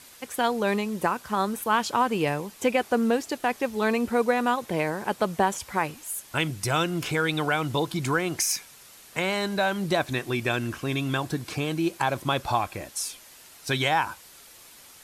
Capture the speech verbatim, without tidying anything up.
excellearning.com slash audio to get the most effective learning program out there at the best price. I'm done carrying around bulky drinks. And I'm definitely done cleaning melted candy out of my pockets. So yeah,